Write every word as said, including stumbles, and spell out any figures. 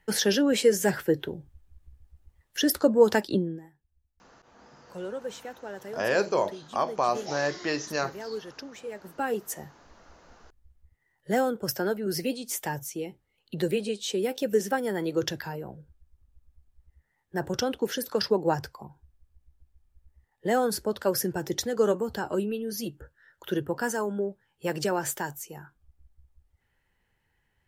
rozszerzyły się z zachwytu. Wszystko było tak inne. Kolorowe światła latające Edo, opasna pieśnia. Sprawiały, że czuł się jak w bajce. Leon postanowił zwiedzić stację i dowiedzieć się, jakie wyzwania na niego czekają. Na początku wszystko szło gładko. Leon spotkał sympatycznego robota o imieniu Zip, który pokazał mu, jak działa stacja.